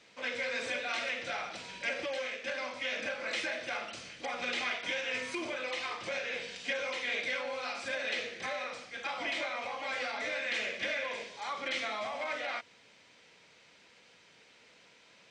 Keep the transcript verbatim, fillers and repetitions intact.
Hay que descer la recta, esto es de lo que representa. Cuando el mic quiere, sube los amperes, que lo que llevo la serie. Ah, que está África, vamos allá, viene, quiero, África, vamos allá.